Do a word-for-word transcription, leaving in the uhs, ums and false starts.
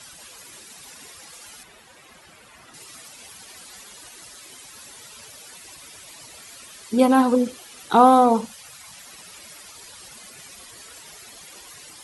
يا لهوي! آه.